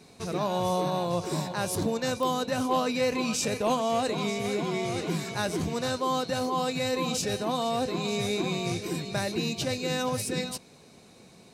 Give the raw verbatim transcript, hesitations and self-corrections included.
از خانواده های ریشه داری، از خانواده های ریشه داری، ملیکه حسین